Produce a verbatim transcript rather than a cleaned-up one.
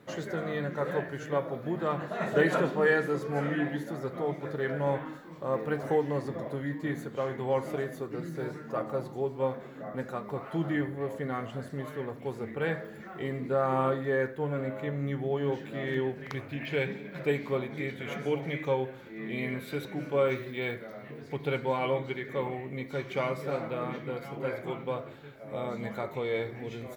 Še strani je nekako prišla pobuda, dejstvo pa je, da smo mi v bistvu za to potrebno predhodno zagotoviti, se pravi dovolj sredstev, da se taka zgodba nekako tudi v finančnem smislu lahko zapre in da je to na nekem nivoju, ki pritiče k tej kvaliteti športnikov in vse skupaj je potrebovalo, bi rekel, nekaj časa, da, da se ta zgodba nekako je uresničila.